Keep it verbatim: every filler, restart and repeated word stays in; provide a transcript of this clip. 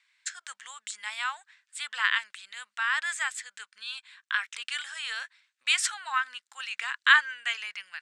सोदोबल' बिनायाव जेब्ला आं बिनो बा रोजा सोदोबनि आर्टिकेल होयो बे समाव आंनि कलिगआ आन्दायलायदोंमोन।